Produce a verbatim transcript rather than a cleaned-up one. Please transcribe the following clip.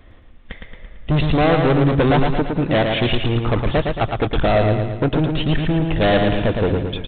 Diesmal wurden die belasteten Erdschichten komplett abgetragen und in tiefen Gräben versenkt.